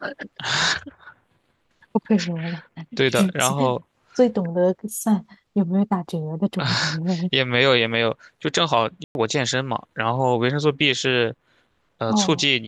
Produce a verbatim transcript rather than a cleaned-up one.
不愧是我懒，对的，然后最懂得算有没有打折的种人。也没有也没有，就正好我健身嘛，然后维生素 B 是呃促哦，进